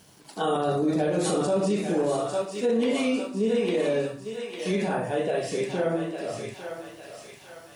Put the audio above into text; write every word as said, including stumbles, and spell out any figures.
啊，會睇到信心之父啊，即係呢啲呢啲嘅主題喺第四章就